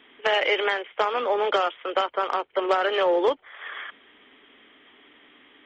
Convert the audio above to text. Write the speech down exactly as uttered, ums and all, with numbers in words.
və Ermənistanın onun qarşısında atan addımları nə olub?